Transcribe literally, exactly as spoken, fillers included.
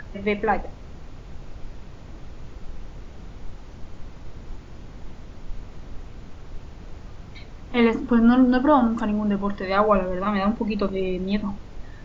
de playa. El, pues no, no he probado nunca ningún deporte de agua, la verdad, me da un poquito de miedo.